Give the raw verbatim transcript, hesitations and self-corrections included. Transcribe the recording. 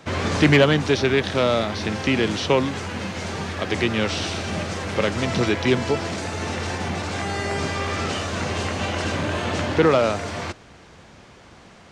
Tímidamente se deja sentir el sol a pequeños fragmentos de tiempo, pero la